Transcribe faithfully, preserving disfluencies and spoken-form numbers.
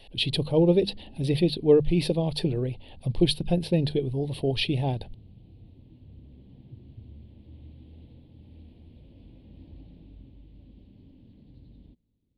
but she took hold of it as if it were a piece of artillery and pushed the pencil into it with all the force she had.